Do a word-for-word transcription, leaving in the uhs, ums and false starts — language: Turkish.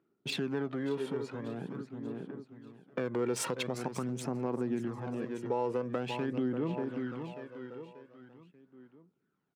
şeyleri duyuyorsunuz hani, hani e, böyle saçma sapan insanlar da geliyor hani bazen ben şey duydum